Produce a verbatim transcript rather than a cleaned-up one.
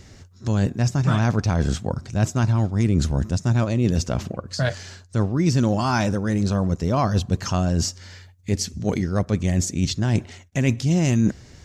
But that's not how right. advertisers work. That's not how ratings work. That's not how any of this stuff works. Right. The reason why the ratings are what they are is because it's what you're up against each night. And again,